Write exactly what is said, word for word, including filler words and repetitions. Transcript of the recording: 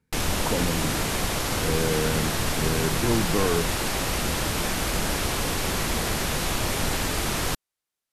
Common, uh, uh, Bill Burr.